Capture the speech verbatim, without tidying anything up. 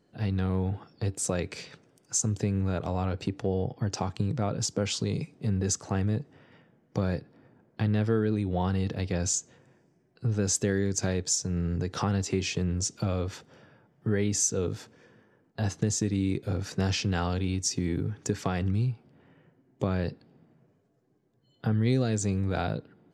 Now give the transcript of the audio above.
I know it's like something that a lot of people are talking about, especially in this climate, but I never really wanted, I guess, the stereotypes and the connotations of race, of ethnicity, of nationality to define me. But I'm realizing that